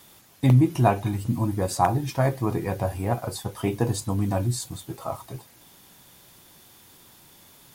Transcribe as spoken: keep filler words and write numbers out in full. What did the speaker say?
Im mittelalterlichen Universalienstreit wurde er daher als Vertreter des Nominalismus betrachtet.